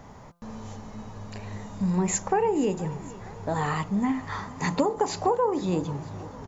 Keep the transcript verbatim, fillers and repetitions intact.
мы скоро едем ладно надолго скоро уедем